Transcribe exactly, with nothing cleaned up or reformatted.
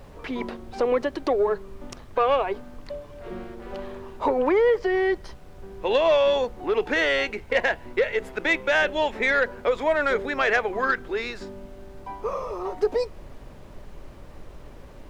Peep, someone's at the door. Bye. Who is it? Hello, little pig. Yeah, yeah, it's the big bad wolf here. I was wondering if we might have a word, please. The big...